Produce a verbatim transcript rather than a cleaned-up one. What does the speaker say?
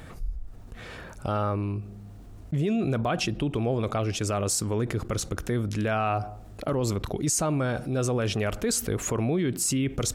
Він не бачить тут, умовно кажучи, зараз великих перспектив для розвитку. І саме незалежні артисти формують ці перспективи